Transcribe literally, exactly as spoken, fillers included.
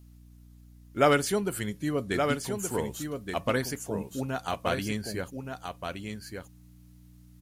La versión definitiva de, la versión definitiva de aparece con una apariencia, una apariencia